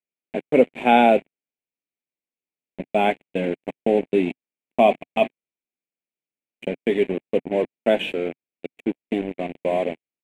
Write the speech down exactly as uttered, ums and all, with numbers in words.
I put a pad back there to hold the top up, which I figured would put more pressure, the two pins on the bottom.